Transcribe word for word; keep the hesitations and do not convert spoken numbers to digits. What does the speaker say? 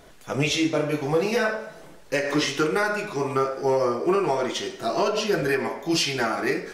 Amici di Barbecomania, eccoci tornati con una nuova ricetta. Oggi andremo a cucinare